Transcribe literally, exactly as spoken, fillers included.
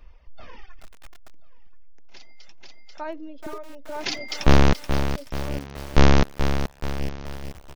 Greif mich an, greif mich an, greif mich an.